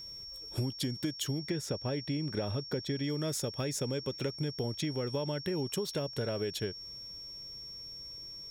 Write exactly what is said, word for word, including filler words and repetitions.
હું ચિંતિત છું કે સફાઈ ટીમ ગ્રાહક કચેરીઓના સફાઈ સમયપત્રકને પહોંચી વળવા માટે ઓછો સ્ટાફ ધરાવે છે.